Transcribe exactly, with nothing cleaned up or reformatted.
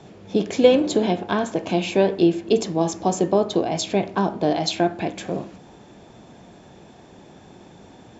He claimed to have asked the cashier if it was possible to extract out the extra petrol